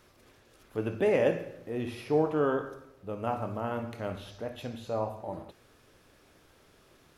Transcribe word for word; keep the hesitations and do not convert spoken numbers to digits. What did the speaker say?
For the bed is shorter than that a man can stretch himself on it.